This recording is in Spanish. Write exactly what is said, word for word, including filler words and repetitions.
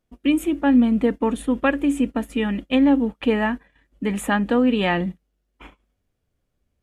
principalmente por su participación en la búsqueda del Santo Grial.